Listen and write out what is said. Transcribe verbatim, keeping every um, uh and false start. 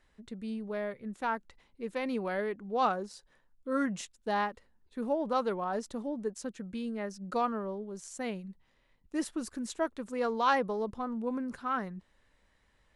to be where, in fact, if anywhere it was, urged that, to hold otherwise, to hold that such a being as Goneril was sane, this was constructively a libel upon womankind.